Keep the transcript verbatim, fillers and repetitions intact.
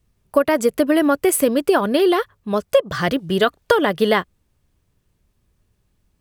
ଲୋକଟା ଯେତେବେଳେ ମତେ ସେମିତି ଅନେଇଲା, ମତେ ଭାରି ବିରକ୍ତ ଲାଗିଲା ।